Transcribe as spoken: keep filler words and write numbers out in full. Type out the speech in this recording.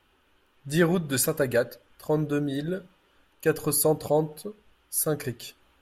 dix route de Sainte-Agathe, trente-deux mille quatre cent trente Saint-Cricq